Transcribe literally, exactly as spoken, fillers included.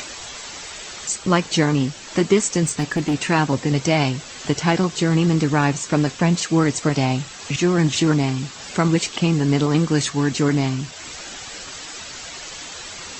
Like journey, the distance that could be traveled in a day, the title journeyman derives from the French words for day, jour and journée, from which came the Middle English word journée.